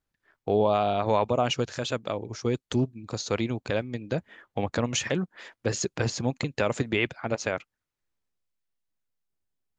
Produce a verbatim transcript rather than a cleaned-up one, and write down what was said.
هو هو عبارة عن شوية خشب أو شوية طوب مكسرين وكلام من ده، ومكانه مش حلو. بس بس ممكن تعرفي تبيعيه بأعلى سعر.